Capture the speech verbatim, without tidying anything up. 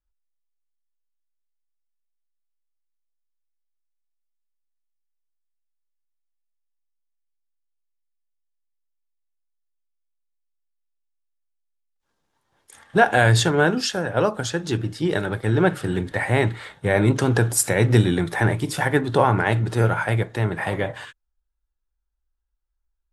لا ش- مالوش علاقة شات جي بي تي، أنا بكلمك في الامتحان. يعني أنت وأنت بتستعد للامتحان أكيد في حاجات بتقع معاك، بتقرأ حاجة، بتعمل حاجة.